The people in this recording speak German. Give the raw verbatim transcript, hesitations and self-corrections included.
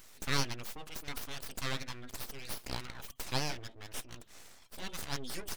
teilen. Wenn du Fotos machst heutzutage, dann möchtest du das gerne auch teilen mit Menschen. Und so habe ich einen YouTube